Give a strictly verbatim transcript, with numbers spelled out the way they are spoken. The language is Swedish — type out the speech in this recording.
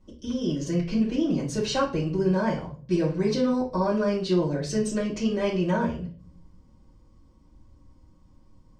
Ease and convenience of shopping Blue Nile, the original online jeweler since nineteen ninety-nine.